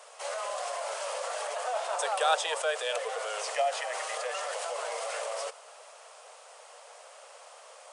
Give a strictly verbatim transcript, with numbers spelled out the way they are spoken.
It's a Gotchi effect and a Book of Moon. It's a Gotchi and it can be taken before the moon.